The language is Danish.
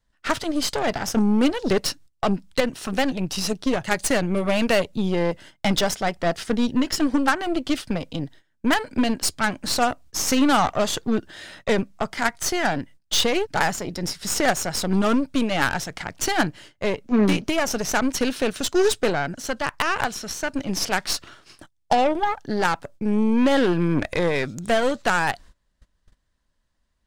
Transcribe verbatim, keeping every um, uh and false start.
haft en historie, der så minder lidt om den forvandling, de så giver karakteren Miranda i uh, And Just Like That. Fordi Nixon, hun var nemlig gift med en mand, men sprang så senere også ud. Øhm, og karakteren Che, der altså identificerer sig som non-binær, altså karakteren, øh, mm. det, det er altså det samme tilfælde for skuespilleren. Så der er altså sådan en slags overlap mellem, øh, hvad der